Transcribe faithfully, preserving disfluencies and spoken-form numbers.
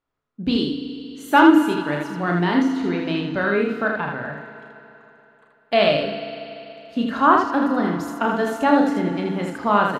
B. Some secrets were meant to remain buried forever. A. He caught a glimpse of the skeleton in his closet